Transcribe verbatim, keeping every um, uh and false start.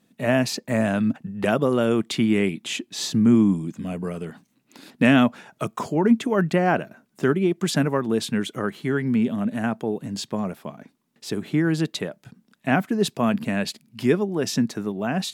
S M O O T H. Smooth, my brother. Now, according to our data, thirty-eight percent of our listeners are hearing me on Apple and Spotify. So here is a tip. After this podcast, give a listen to the last